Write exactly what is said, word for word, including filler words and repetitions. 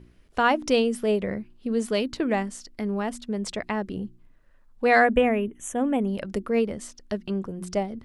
Five days later he was laid to rest in Westminster Abbey, where are buried so many of the greatest of England's dead.